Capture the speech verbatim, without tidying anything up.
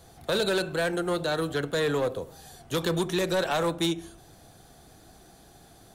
અલગ અલગ બ્રાન્ડનો દારૂ ઝડપાયેલો હતો. જો કે બુટલેગર આરોપી